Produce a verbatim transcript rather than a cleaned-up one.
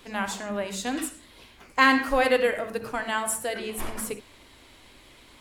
International Relations and co-editor of the Cornell Studies in Security.